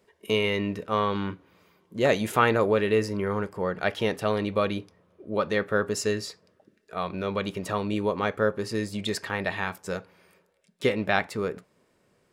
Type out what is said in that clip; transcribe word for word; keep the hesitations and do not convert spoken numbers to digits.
and um, yeah, you find out what it is in your own accord. I can't tell anybody what their purpose is. Um, nobody can tell me what my purpose is. You just kind of have to getting back to it.